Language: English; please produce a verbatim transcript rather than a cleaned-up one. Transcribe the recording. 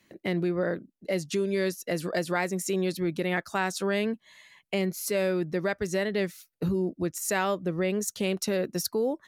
And we were, as juniors, as as rising seniors, we were getting our class ring. And so the representative who would sell the rings came to the school